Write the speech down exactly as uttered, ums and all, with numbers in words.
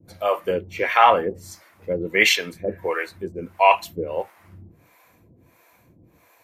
of the Chehalis Reservation's headquarters is in Oakville.